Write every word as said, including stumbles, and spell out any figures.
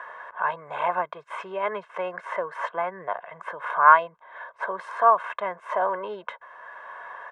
I never did see anything so slender and so fine, so soft and so neat.